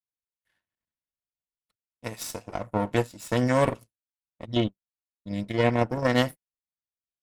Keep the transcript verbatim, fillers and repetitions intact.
Esa es la copia, sí señor. Y tiene que llamarte de N F.